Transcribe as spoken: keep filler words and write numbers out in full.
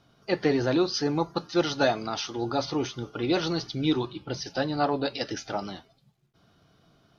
Этой резолюцией мы подтверждаем нашу долгосрочную приверженность миру и процветанию народа этой страны.